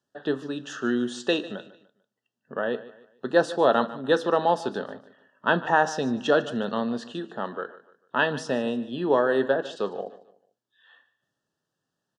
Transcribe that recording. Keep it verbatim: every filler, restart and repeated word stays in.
objectively true statement, right? But guess what? I'm, guess what I'm also doing? I'm passing judgment on this cucumber. I'm saying you are a vegetable.